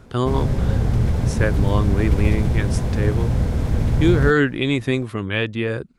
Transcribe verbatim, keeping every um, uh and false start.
Tom, said Longley, leaning against the table, you heard anything from Ed yet?